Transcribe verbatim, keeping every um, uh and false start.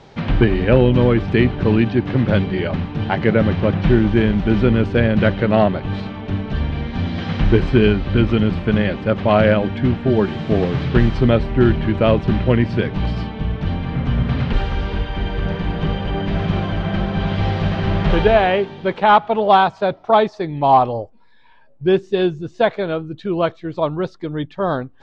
The Illinois State Collegiate Compendium, Academic Lectures in Business and Economics. This is Business Finance F I L two forty for Spring Semester two thousand twenty-six. Today, the Capital Asset Pricing Model. This is the second of the two lectures on risk and return.